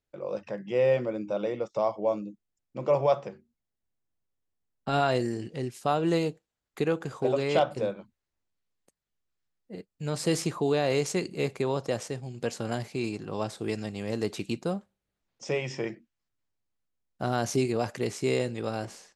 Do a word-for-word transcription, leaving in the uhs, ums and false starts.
Me lo descargué, me lo instalé y lo estaba jugando. ¿Nunca lo jugaste? Ah, el, el Fable, creo que The Love jugué, el, Chapter. eh, no sé si jugué a ese, es que vos te haces un personaje y lo vas subiendo de nivel de chiquito. Sí, sí. Ah, sí, que vas creciendo y vas